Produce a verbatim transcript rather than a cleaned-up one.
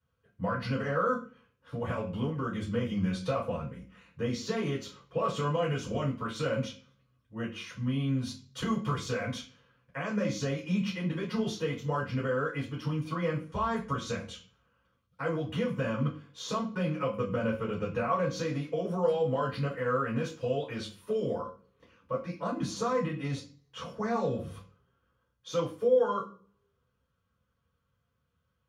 Margin of error? Well, Bloomberg is making this tough on me. They say it's plus or minus one percent, which means two percent. And they say each individual state's margin of error is between three and five percent. I will give them something of the benefit of the doubt and say the overall margin of error in this poll is four. But the undecided is twelve. So four